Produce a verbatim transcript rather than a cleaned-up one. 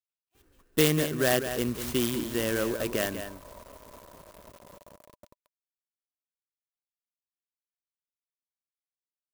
Bin red in C zero again.